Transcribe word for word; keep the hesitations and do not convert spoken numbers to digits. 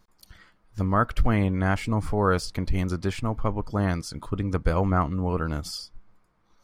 The Mark Twain National Forest contains additional public lands, including the Bell Mountain Wilderness.